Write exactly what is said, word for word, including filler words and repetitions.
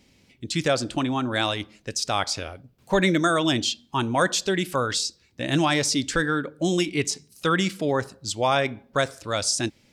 in two thousand twenty-one rally that stocks had. According to Merrill Lynch, on March thirty-first, the N Y S E triggered only its thirty-fourth Zweig breadth thrust sent